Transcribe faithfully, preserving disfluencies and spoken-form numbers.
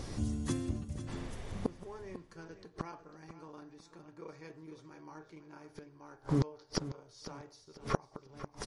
With one end cut at the proper angle, I'm just going to go ahead and use my marking knife and mark both uh, sides to the proper length.